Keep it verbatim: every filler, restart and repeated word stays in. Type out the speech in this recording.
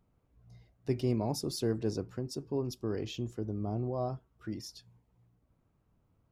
The game also served as a principal inspiration for the manhwa "Priest".